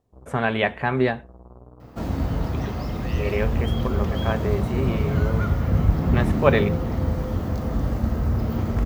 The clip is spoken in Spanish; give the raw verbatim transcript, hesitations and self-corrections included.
Personalidad cambia. Y creo que es por lo que acabas de decir. No es por el